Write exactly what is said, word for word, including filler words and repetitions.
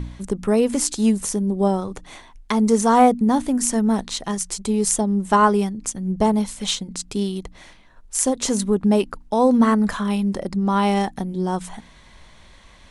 of the bravest youths in the world, and desired nothing so much as to do some valiant and beneficent deed, such as would make all mankind admire and love him.